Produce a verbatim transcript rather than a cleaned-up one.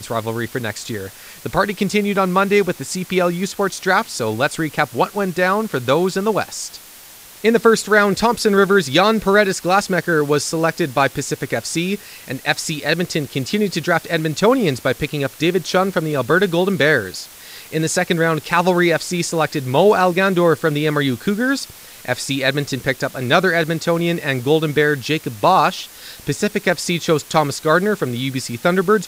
rivalry for next year. The party continued on Monday with the C P L U Sports Draft, so let's recap what went down for those in the West. In the first round, Thompson Rivers' Jan Paredes Glassmacher was selected by Pacific F C, and F C Edmonton continued to draft Edmontonians by picking up David Chun from the Alberta Golden Bears. In the second round, Cavalry F C selected Mo Algandor from the M R U Cougars. F C Edmonton picked up another Edmontonian and Golden Bear Jacob Bosch. Pacific F C chose Thomas Gardner from the U B C Thunderbirds,